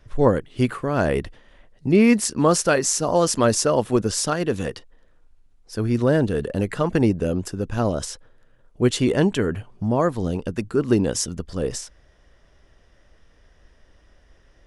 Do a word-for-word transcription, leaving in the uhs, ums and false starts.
For it, he cried, "Needs must I solace myself with the sight of it." So he landed and accompanied them to the palace, which he entered, marveling at the goodliness of the place.